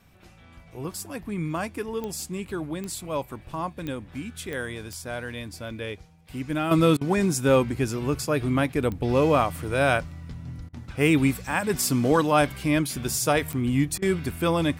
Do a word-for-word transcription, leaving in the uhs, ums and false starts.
Looks like we might get a little sneaker wind swell for Pompano Beach area this Saturday and Sunday. Keep an eye on those winds, though, because it looks like we might get a blowout for that. Hey, we've added some more live cams to the site from YouTube to fill in a